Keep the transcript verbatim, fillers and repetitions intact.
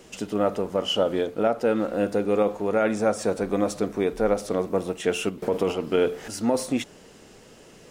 szczytu NATO w Warszawie latem tego roku. Realizacja tego następuje teraz, co nas bardzo cieszy, po to, żeby wzmocnić